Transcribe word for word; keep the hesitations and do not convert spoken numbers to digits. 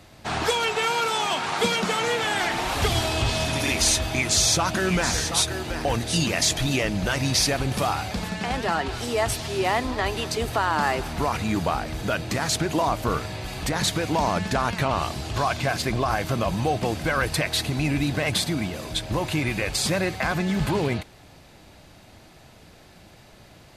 ¡Gol de oro! ¡Gol de Oribe! ¡Gol! This is Soccer Matters, Soccer Matters on E S P N ninety-seven point five. And on E S P N ninety-two point five. Brought to you by the Daspit Law Firm. Daspit Law dot com. Broadcasting live from the mobile Veritex Community Bank Studios, located at Senate Avenue Brewing.